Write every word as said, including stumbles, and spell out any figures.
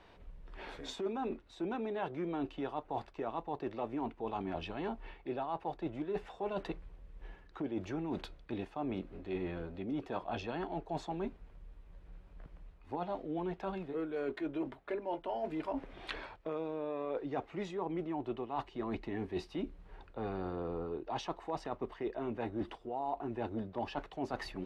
Ce même, ce même énergumène qui, rapporte, qui a rapporté de la viande pour l'armée algérienne, il a rapporté du lait frelaté que les djounoud et les familles des, des militaires algériens ont consommé. Voilà où on est arrivé. Euh, le, que de quel montant environ? euh, Il y a plusieurs millions de dollars qui ont été investis. Euh, à chaque fois, c'est à peu près un virgule trois, un virgule dans chaque transaction.